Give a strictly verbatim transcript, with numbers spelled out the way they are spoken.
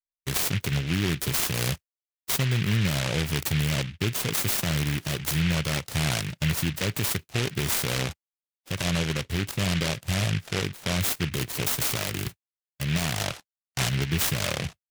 or something weird to say, send an email over to me at bigfootsociety at gmail dot com. And if you'd like to support this show, head on over to patreon dot com forward slash the Bigfoot Society. And now, on with the show.